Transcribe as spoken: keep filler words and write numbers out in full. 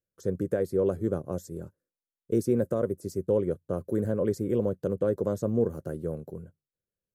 Sen pitäisi olla hyvä asia. Ei siinä tarvitsisi toljottaa, kuin hän olisi ilmoittanut aikovansa murhata jonkun.